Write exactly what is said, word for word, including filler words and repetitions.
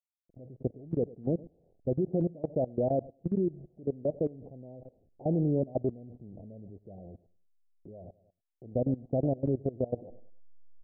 wenn man das umsetzen muss. Weil wir können jetzt auch sagen, ja, Ziel für den Lockdown-Kanal eine Million Abonnenten am Ende des Jahres. Ja. Und dann sagen wir am Ende des Jahres,